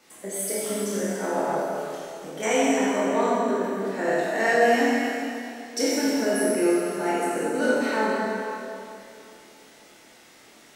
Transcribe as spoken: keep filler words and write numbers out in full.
Let's stick into the koala. Again, I've got one that we prepared earlier. Different colours of gilder plates, but look how